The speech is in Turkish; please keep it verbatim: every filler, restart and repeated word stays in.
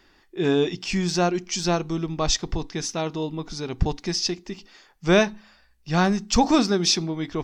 iki yüzer üç yüzer bölüm başka podcastlerde olmak üzere podcast çektik ve yani çok özlemişim bu mikrofonu.